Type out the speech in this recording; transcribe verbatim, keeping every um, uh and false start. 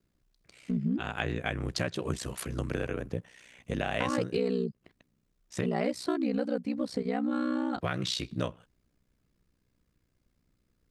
uh-huh. a, al, al muchacho. Hoy se me fue el nombre de repente. El Aeson. Ah, el, ¿sí? el Aeson y el otro tipo se llama... Wang Shik, no.